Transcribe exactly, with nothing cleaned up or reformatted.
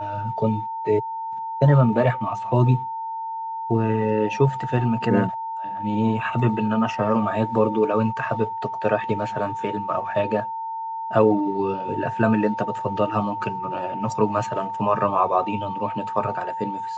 كنت سينما امبارح مع أصحابي، وشفت فيلم كده. مم. يعني إيه، حابب إن أنا أشيره معاك برضو لو أنت حابب تقترح لي مثلا فيلم أو حاجة، أو الأفلام اللي أنت بتفضلها. ممكن نخرج مثلا في مرة مع بعضينا نروح نتفرج على فيلم في